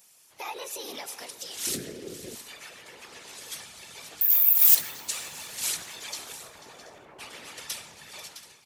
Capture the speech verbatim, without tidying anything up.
पहले से ही लव करती है।